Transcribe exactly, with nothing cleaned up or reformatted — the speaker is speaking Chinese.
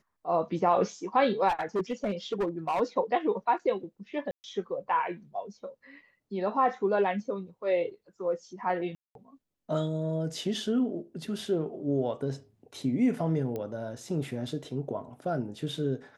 呃比较喜欢以外，就之前也试过羽毛球，但是我发现我不是很适合打羽毛球。你的话，除了篮球，你会做其他的运动吗？呃，其实我就是我的体育方面，我的兴趣还是挺广泛的。就是